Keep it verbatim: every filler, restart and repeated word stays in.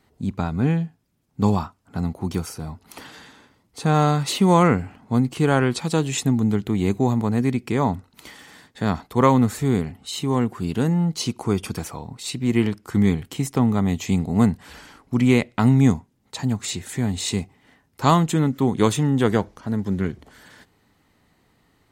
이 밤을 너와 라는 곡이었어요. 자, 시월 원키라를 찾아주시는 분들도 예고 한번 해드릴게요. 자, 돌아오는 수요일 시월 구일은 지코의 초대석, 십일일 금요일 키스던감의 주인공은 우리의 악뮤 찬혁씨, 수연씨. 다음 주는 또 여심저격 하는 분들